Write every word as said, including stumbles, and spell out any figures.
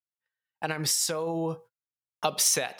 And I'm so upset